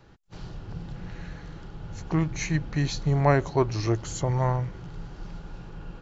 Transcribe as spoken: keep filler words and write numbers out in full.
включи песни майкла джексона